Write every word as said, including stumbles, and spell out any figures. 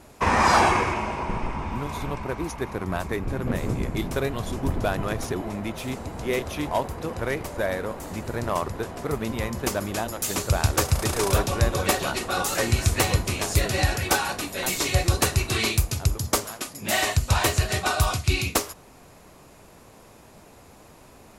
Non sono previste fermate intermedie. Il treno suburbano S undici dieci otto trenta di Trenord, proveniente da Milano Centrale, delle ore zero e quattro, siete arrivati felici e contenti qui, nel paese dei balocchi.